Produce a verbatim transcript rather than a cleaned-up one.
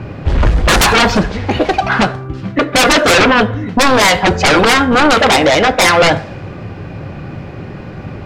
Theo phát triển hơn, nhưng mà thật sự á, nếu như các bạn để nó cao lên